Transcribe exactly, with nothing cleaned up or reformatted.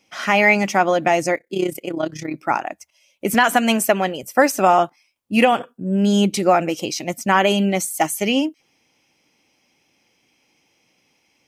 hiring a travel advisor is a luxury product. It's not something someone needs. First of all, you don't need to go on vacation. It's not a necessity.